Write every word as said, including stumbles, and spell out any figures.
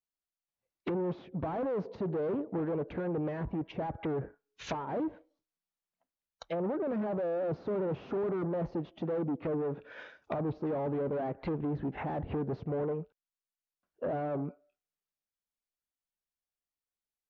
In your Bibles today, we're going to turn to Matthew chapter five. And we're going to have a, a sort of a shorter message today because of, obviously, all the other activities we've had here this morning. Um,